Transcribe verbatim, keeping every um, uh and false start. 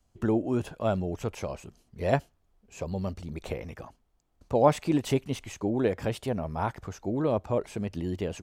blodet og er motortosset. Ja, så må man blive mekaniker. På Roskilde Tekniske Skole er Christian og Mark på skoleophold som et led i deres